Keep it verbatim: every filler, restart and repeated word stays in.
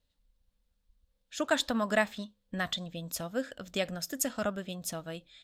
Szukasz tomografii naczyń wieńcowych w diagnostyce choroby wieńcowej